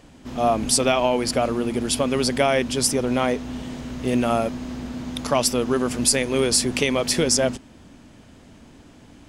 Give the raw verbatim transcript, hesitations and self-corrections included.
Um, so that always got a really good response. There was a guy just the other night in uh, across the river from Saint Louis who came up to us after